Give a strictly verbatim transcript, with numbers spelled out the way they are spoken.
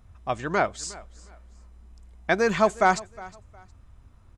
of your mouse. And then how fast